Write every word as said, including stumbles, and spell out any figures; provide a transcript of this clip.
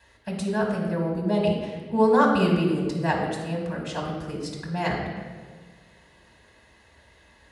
I do not think there will be many who will not be obedient to that which the emperor shall be pleased to command.